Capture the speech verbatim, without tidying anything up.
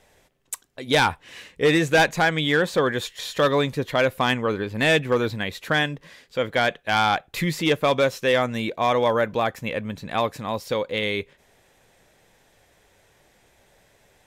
yeah, it is that time of year, so we're just struggling to try to find where there's an edge, where there's a nice trend. So I've got uh, two C F L bets today on the Ottawa Red Blacks and the Edmonton Elks, and also a